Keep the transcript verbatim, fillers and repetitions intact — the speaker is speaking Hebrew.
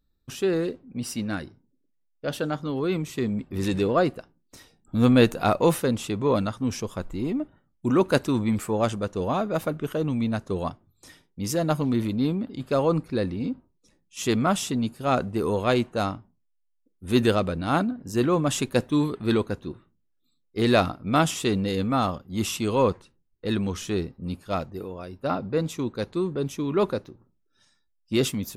משה מסיני. כך שאנחנו רואים, ש... וזה דאורייתא. זאת אומרת, האופן שבו אנחנו שוחטים, הוא לא כתוב במפורש בתורה, ואף על פי כן הוא מן התורה. מזה אנחנו מבינים עיקרון כללי, שמה שנקרא דאורייתא ודרבנן, זה לא מה שכתוב ולא כתוב. אלא מה שנאמר ישירות אל משה נקרא דאורייתא, בין שהוא כתוב, בין שהוא לא כתוב. כי יש מצוות